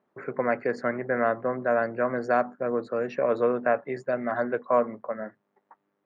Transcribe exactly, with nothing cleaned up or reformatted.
شوفی کمک رسانی به مردم در انجام ضبط و گزارش آزار و تبعیض در محل کار می‌کنن.